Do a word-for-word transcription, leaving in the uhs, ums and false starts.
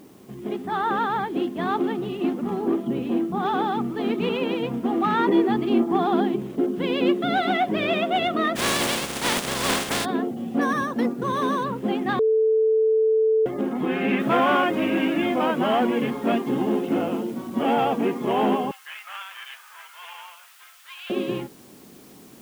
Цветали яблони и груши, поплыли туманы над рекой. Выходила на высокой на... Выходила на берег Катюша, на высокой.